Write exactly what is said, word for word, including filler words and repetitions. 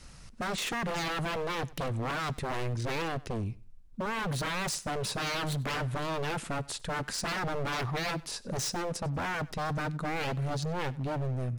They should, however, not give way to anxiety, nor exhaust themselves by vain efforts to excite in their hearts a sensibility that God has not given them.